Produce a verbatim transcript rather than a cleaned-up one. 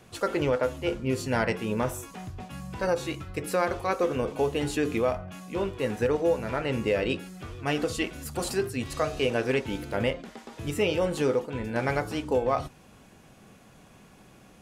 近くにわたって見失われています。ただし、ケツアルカトルの公転周期は よんてんゼロごーななねんであり、毎年少しずつ位置関係がずれていくため、にせんよんじゅうろくねんしちがつ以降は